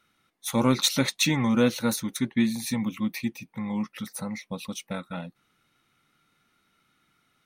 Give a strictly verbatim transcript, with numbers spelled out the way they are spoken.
Сурвалжлагчийн уриалгаас үзэхэд бизнесийн бүлгүүд хэд хэдэн өөрчлөлт санал болгож байгаа.